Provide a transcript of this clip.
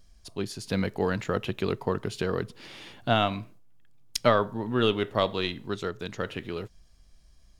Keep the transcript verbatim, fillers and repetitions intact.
possibly systemic or intra-articular corticosteroids. Um, or really, we'd probably reserve the intra-articular